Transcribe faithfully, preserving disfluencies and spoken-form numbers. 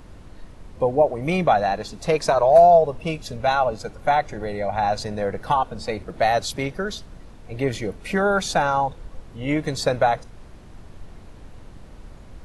But what we mean by that is it takes out all the peaks and valleys that the factory radio has in there to compensate for bad speakers and gives you a pure sound you can send back